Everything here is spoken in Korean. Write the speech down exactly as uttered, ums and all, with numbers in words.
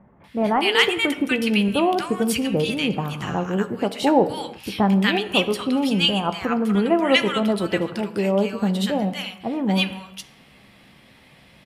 네, 라니는 등불티비님도 지금 비 내립니다 라고 해주셨고, 비타민님 저도 비냉인데 앞으로는 물냉으로 도전해보도록 할게요 해주셨는데, 아니 뭐